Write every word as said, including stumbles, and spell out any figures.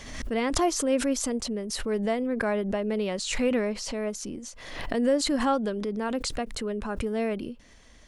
But anti-slavery sentiments were then regarded by many as traitorous heresies, and those who held them did not expect to win popularity.